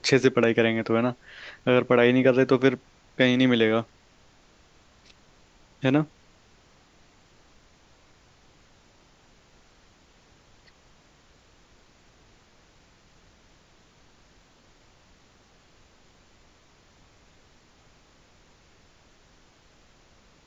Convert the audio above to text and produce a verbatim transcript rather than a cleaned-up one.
अच्छे से पढ़ाई करेंगे तो, है ना। अगर पढ़ाई नहीं कर रहे तो फिर कहीं नहीं मिलेगा, है ना।